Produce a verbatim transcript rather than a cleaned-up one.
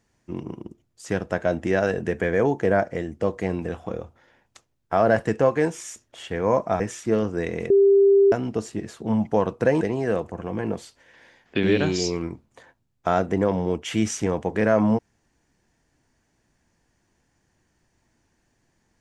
mm, cierta cantidad de, de P B U, que era el token del juego. Ahora este token s- llegó a precios de tanto si es un por treinta tenido, por lo menos. ¿De Y veras? ha tenido muchísimo, porque era